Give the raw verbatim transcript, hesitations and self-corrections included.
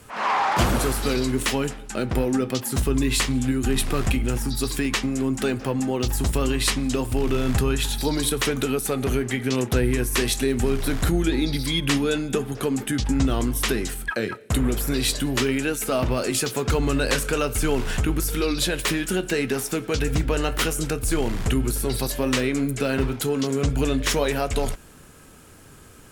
Mich aus Berlin gefreut, ein paar Rapper zu vernichten, lyrisch paar Gegner zu zerfegen und ein paar Morde zu verrichten, doch wurde enttäuscht. Freu mich auf interessantere Gegner, und daher ist echt lame. Wollte coole Individuen, doch bekommen Typen namens Dave. Ey, du rappst nicht, du redest, aber ich hab vollkommene Eskalation. Du bist flirtig ein Filter, ey, das wirkt bei dir wie bei einer Präsentation. Du bist unfassbar lame, deine Betonungen brüllen tryhard, doch